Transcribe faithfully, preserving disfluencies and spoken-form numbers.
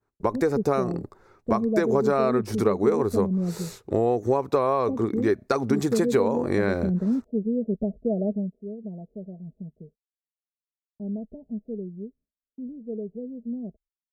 막대 사탕, 막대 과자를 주더라고요. 그래서 어 고맙다. 그 이제 딱 눈치를 챘죠. 예.